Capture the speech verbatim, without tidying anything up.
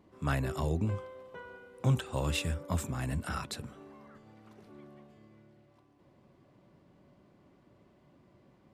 meine Augen und horche auf meinen Atem.